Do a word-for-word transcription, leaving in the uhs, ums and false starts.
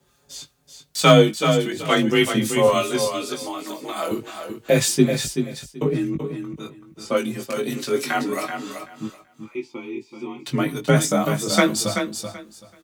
So, just to explain briefly for our listeners that might not know, Estin is put in, put in the Sony have put into the camera to make the best out of the sensor.